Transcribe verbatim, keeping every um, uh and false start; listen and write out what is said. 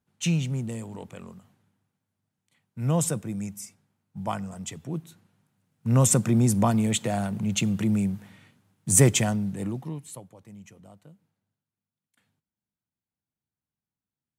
cinci mii de euro pe lună. Nu o să primiți bani la început, nu o să primiți banii ăștia nici în primii zece ani de lucru, sau poate niciodată.